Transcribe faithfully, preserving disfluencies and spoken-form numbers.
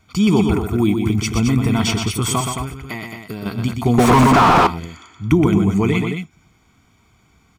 Il motivo per cui principalmente nasce questo software è eh, di confrontare due nuvole